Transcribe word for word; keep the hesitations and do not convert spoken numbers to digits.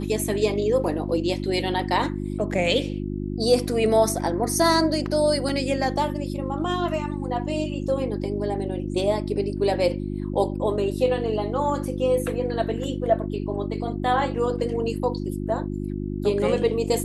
ya se habían ido, bueno, hoy día estuvieron acá. Ok. Y estuvimos almorzando y todo, y bueno, y en la tarde me dijeron, mamá, veamos una peli y todo, y no tengo la menor idea qué película ver. O, o me dijeron en la noche, quédense viendo la película, porque como te contaba, yo tengo un hijo autista que okay. no me permite